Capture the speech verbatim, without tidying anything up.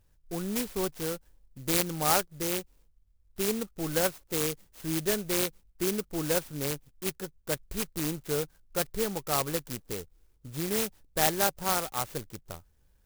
उन्नी सौ च डेनमार्क दे तिन पुलर्स ते स्वीडन दे तिन पुलर्स ने इक कट्ठी टीम च कट्ठे मकाबले कीते, जि'नें पैह्‌ला थाह्र हासल कीता।